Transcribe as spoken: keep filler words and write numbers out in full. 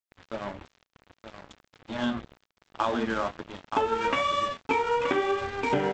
So, so again, I'll lead it off again. I'll lead it off again.